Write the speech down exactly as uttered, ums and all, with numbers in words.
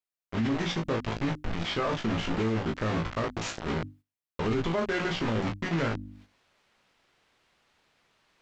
אני מגיש את התוכנית פגישה שמשודרת בכאן אחת עשרה, אבל לטובת אלה שמרגישים להם